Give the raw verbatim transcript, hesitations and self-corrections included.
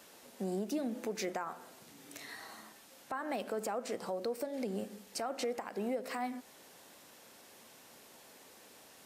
你一定不知道。把每个脚趾头都分离，脚趾打得越开，